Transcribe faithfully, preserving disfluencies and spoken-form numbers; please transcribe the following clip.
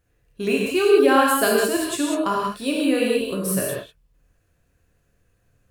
Lithium یا سنگصر چھُ اکھ کیٖمیٲیی عُنصر۔